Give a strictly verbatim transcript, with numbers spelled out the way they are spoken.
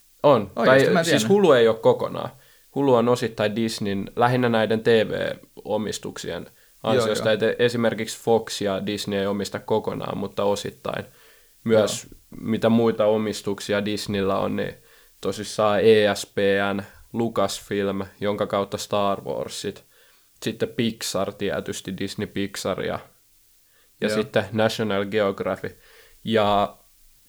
On. Oikeasti, tai siis Hulu ei ole kokonaan. Hulu on osittain Disneyn, lähinnä näiden T V-omistuksien ansiosta. Joo, joo. Esimerkiksi Fox ja Disney ei omista kokonaan, mutta osittain. Myös joo. mitä muita omistuksia Disneyllä on, niin tosissaan E S P N, Lucasfilm, jonka kautta Star Warsit. Sitten Pixar tietysti, Disney Pixar ja, ja sitten National Geographic. Ja